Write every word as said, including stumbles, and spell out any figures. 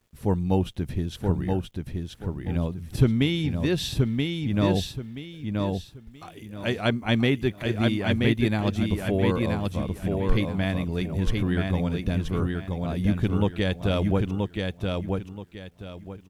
for most of his for career. most of his career. You know, to me, you know, this to me, you know, this, to me, you know, this, to me, you know, I, I, I made the, I, the, I, I made the analogy the, before. I made the analogy of, uh, before. You know, Peyton Manning uh, late in his Peyton career Manning going to Denver. Career going uh, you can look at uh, what look at uh, what look at what.